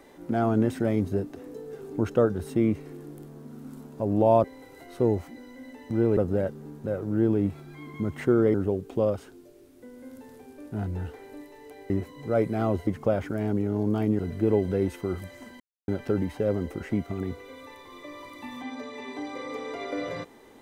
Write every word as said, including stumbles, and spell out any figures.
Now in this range that we're starting to see a lot, so really of that, that really mature years old plus. And uh, right now is beach class ram, you know, nine years, the good old days for at thirty-seven for sheep hunting.